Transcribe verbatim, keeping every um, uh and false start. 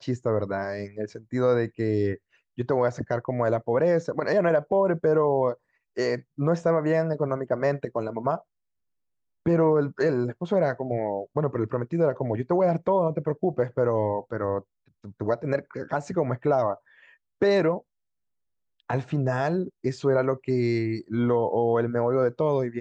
machista, ¿verdad? En el sentido de que yo te voy a sacar como de la pobreza. Bueno, ella no era pobre, pero eh, no estaba bien económicamente con la mamá. Pero el, el esposo era como, bueno, pero el prometido era como, yo te voy a dar todo, no te preocupes, pero, pero te, te voy a tener casi como esclava. Pero al final eso era lo que, lo, o el meollo de todo, y